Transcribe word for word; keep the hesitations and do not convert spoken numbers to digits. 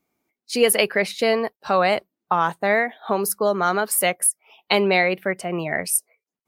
She is a Christian poet, author, homeschool mom of six, and married for ten years.